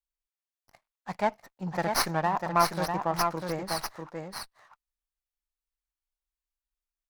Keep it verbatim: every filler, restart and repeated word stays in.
Aquest interaccionarà amb altres dipols propers